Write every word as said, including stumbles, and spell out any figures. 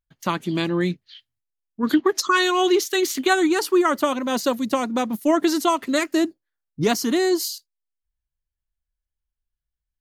documentary. We're, we're tying all these things together. Yes, we are talking about stuff we talked about before because it's all connected. Yes, it is.